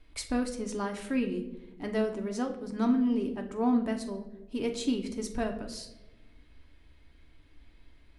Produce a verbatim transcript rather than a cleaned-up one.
exposed his life freely, and though the result was nominally a drawn battle, he achieved his purpose.